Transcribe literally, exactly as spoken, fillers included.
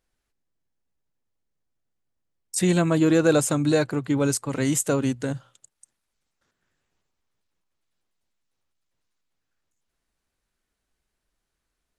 Sí, la mayoría de la asamblea creo que igual es correísta ahorita.